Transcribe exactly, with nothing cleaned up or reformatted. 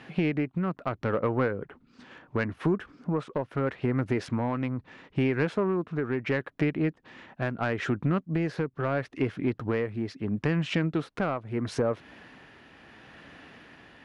He did not utter a word. When food was offered him this morning, he resolutely rejected it, and I should not be surprised if it were his intention to starve himself.